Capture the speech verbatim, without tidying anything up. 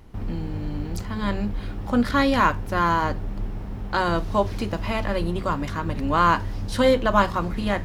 อืม ถ้างั้นคนไข้อยากจะ เอ่อ พบจิตแพทย์ อะไรงี้ดีกว่าไหมคะ? หมายถึงว่า ช่วยระบายความเครียด